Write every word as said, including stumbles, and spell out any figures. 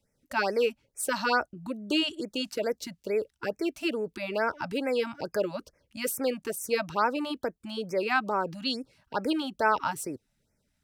काले सः गुड्डी इति चलच्चित्रे अतिथिरूपेण अभिनयम् अकरोत्, यस्मिन् तस्य भाविनी पत्नी जया बाधुरी अभिनीता आसीत्।